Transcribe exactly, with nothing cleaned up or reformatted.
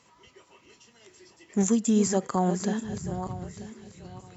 выйди из аккаунта